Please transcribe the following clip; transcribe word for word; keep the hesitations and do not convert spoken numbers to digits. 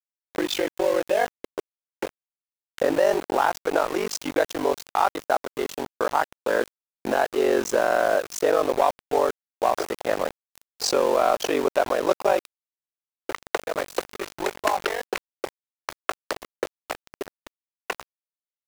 Pretty straightforward there. And then, last but not least, you've got your most obvious application for hockey players, and that is uh, standing on the wobble board while stick handling. So uh, I'll show you what that might look like. Got my wood ball here.